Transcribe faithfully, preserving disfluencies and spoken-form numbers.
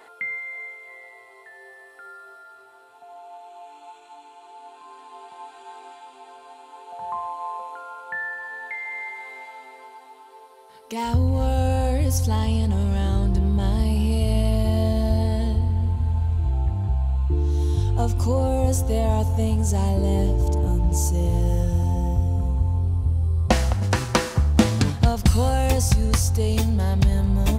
Got words flying around in my head. Of course, there are things I left unsaid. Of course, you stay in my memory.